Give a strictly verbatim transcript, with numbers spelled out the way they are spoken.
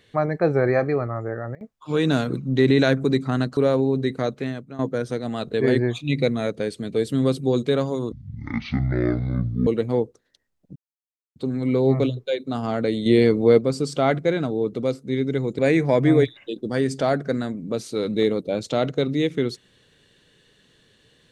कमाने का जरिया भी बना देगा, नहीं? वही ना, डेली लाइफ को दिखाना पूरा, वो दिखाते हैं अपना और पैसा कमाते हैं जी भाई, जी। कुछ नहीं करना रहता है इसमें, तो इसमें बस बोलते रहो, ऐसे नॉर्मल बोल रहे हो। तुम लोगों को हम्म। लगता है इतना हार्ड है, ये है, वो है, बस स्टार्ट करे ना वो तो बस धीरे धीरे होते भाई। हॉबी वही हम्म। है कि भाई स्टार्ट करना बस देर होता है, स्टार्ट कर दिए फिर